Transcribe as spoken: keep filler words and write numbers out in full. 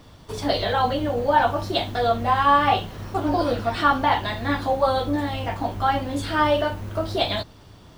เฉยแล้วเราไม่รู้อะเราก็เขียนเติมได้คนอื่นเขาทำแบบนั้นน่ะเขาเวิร์กไงแต่ของก้อยมันไม่ใช่ก็ก็เขียนอย่าง